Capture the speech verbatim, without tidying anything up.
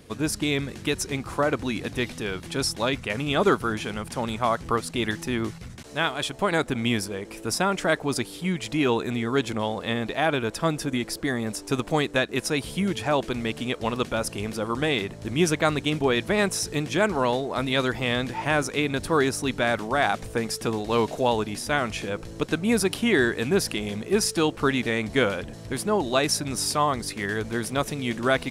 Well, this game gets incredibly addictive, just like any other version of Tony Hawk Pro Skater two. Now, I should point out the music. The soundtrack was a huge deal in the original and added a ton to the experience to the point that it's a huge help in making it one of the best games ever made. The music on the Game Boy Advance, in general, on the other hand, has a notoriously bad rap thanks to the low-quality sound chip, but the music here in this game is still pretty dang good. There's no licensed songs here, there's nothing you'd recognize